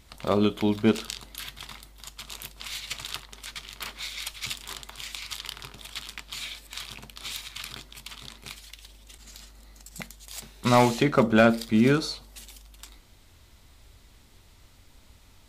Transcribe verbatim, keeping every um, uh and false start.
a little bit. Now take a black piece